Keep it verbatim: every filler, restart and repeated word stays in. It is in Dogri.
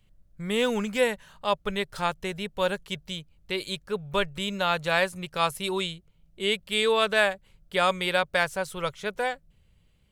में हून गै अपने खाते दी परख कीती ते इक बड्डी नाजायज निकासी होई। एह् केह् होआ दा ऐ? क्या मेरा पैसा सुरक्षत ऐ?